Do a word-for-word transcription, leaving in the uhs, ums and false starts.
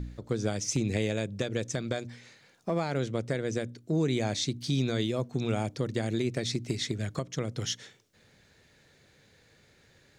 Kozás színhelye lett Debrecenben a városba tervezett óriási kínai akkumulátorgyár létesítésével kapcsolatos